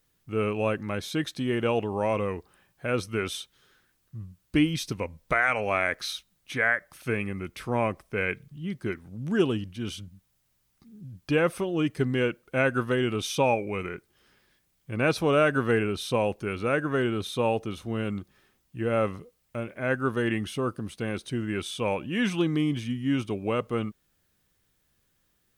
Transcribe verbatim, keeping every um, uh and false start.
The like my sixty-eight Eldorado has this beast of a battle axe jack thing in the trunk that you could really just definitely commit aggravated assault with it. And that's what aggravated assault is. Aggravated assault is when you have an aggravating circumstance to the assault. Usually means you used a weapon